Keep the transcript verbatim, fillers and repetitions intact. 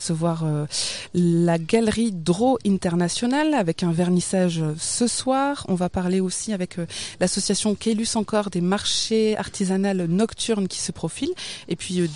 recevoir euh, la galerie Draw International avec un vernissage euh, ce soir. On va parler aussi avec euh, l'association Caylus encore des marchés artisanaux nocturnes qui se profilent. Et puis euh,